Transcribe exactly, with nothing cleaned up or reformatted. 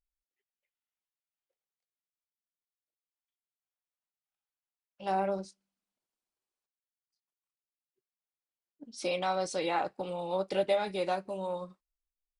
Claro, sí, no, eso ya es como otro tema que da como